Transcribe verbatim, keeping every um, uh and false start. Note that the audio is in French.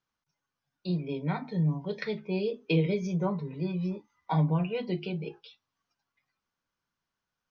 Il est maintenant retraité et résident de Lévis en banlieue de Québec.